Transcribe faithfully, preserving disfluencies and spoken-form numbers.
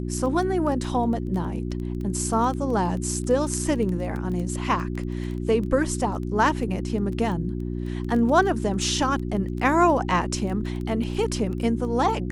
So when they went home at night and saw the lad still sitting there on his hack, they burst out laughing at him again, and one of them shot an arrow at him and hit him in the leg.